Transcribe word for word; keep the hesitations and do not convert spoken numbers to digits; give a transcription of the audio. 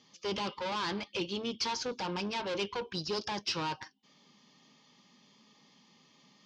Zerakoan, egin itzazu tamaina bereko pilotatxoak.